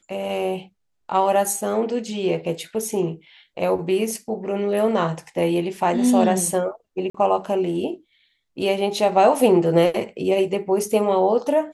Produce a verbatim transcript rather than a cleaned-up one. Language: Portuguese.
é a oração do dia, que é tipo assim, é o bispo Bruno Leonardo, que daí ele faz essa Hum, oração, ele coloca ali e a gente já vai ouvindo, né? E aí depois tem uma outra